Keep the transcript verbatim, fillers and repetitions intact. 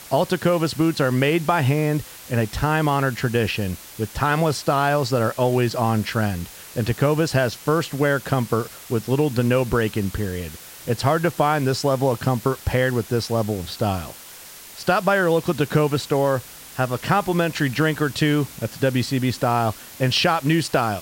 Alta-Covas boots are made by hand in a time-honored tradition with timeless styles that are always on trend. And Tecovas has first wear comfort with little to no break-in period. It's hard to find this level of comfort paired with this level of style. Stop by your local Tecovas store, have a complimentary drink or two, that's W C B style, and shop new style.